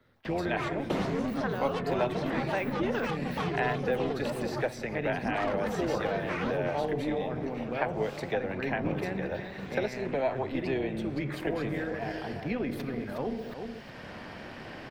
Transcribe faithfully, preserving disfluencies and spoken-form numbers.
Jordan. Welcome to London. Thank you. And uh, we were just discussing about how uh, C C I and uh, Scripps Union have worked together and can work together. Tell us a little bit about what you do in Scripps Union. Ideally three oh.